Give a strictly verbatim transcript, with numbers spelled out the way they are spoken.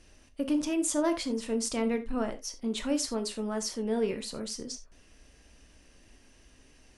It contains selections from standard poets and choice ones from less familiar sources.